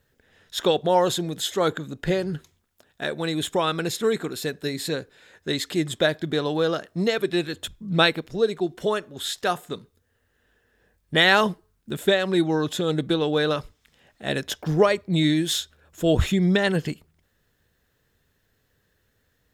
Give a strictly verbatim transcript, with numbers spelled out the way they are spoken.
Scott Morrison with the stroke of the pen. Uh, when he was Prime Minister, he could have sent these uh, these kids back to Biloela. Never did it to make a political point. We'll stuff them. Now, the family will return to Biloela, and it's great news for humanity.